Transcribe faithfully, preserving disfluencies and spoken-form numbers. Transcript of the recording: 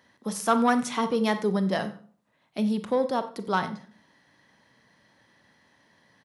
was someone tapping at the window, and he pulled up the blind.